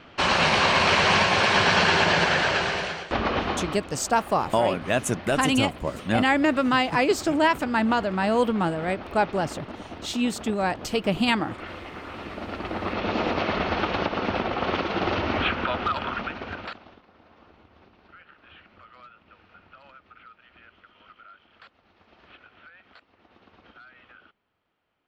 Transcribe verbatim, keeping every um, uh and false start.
To get the stuff off, oh, right? that's a that's Cutting a tough it. part. Yeah. And I remember my I used to laugh at my mother, my older mother, right? God bless her. She used to uh, take a hammer.